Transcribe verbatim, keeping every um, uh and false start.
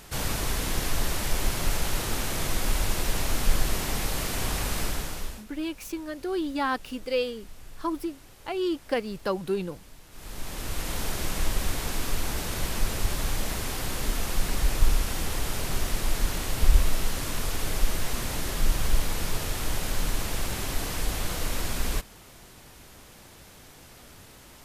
ꯕ꯭ꯔꯦꯛꯁꯤꯡ ꯑꯗꯨ ꯌꯥꯈꯤꯗ꯭ꯔꯦ꯫ ꯍꯧꯖꯤꯛ ꯑꯩ ꯀꯔꯤ ꯇꯧꯗꯣꯏꯅꯣ?